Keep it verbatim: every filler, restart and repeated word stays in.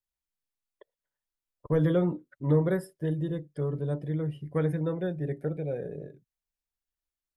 ¿Cuál de los nombres del director de la trilogía? ¿Cuál es el nombre del director de la de-